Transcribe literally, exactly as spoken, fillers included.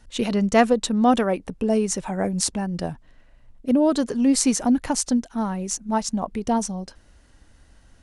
She had endeavoured to moderate the blaze of her own splendour, in order that Lucy's unaccustomed eyes might not be dazzled.